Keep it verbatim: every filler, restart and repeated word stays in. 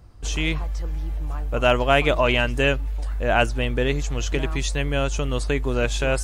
و در واقع اگه آینده از بین بره هیچ مشکلی پیش نمیاد چون نسخه گذشته است